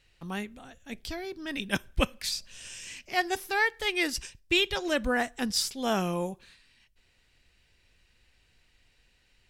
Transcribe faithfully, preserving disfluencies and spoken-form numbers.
I, I carry many notebooks. And the third thing is be deliberate and slow.